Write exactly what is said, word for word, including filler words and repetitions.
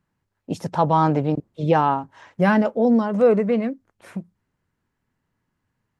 İşte tabağın dibindeki yağ. Yani onlar böyle benim